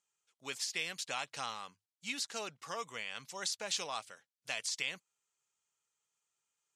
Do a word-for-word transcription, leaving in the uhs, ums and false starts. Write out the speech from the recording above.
with Stamps dot com. Use code PROGRAM for a special offer. That's Stamp.